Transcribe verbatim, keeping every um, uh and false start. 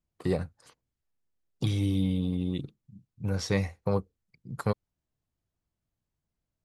ya. Y no sé, como, como